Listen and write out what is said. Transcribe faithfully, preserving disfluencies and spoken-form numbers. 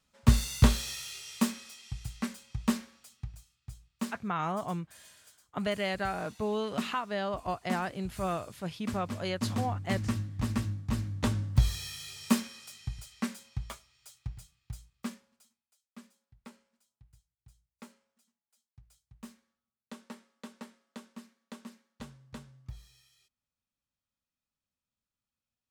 Ret meget om, om hvad det er, der både har været og er inden for, for hiphop. Og jeg tror, at